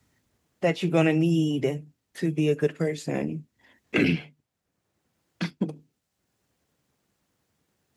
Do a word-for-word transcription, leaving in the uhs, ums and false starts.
that you're going to need to be a good person.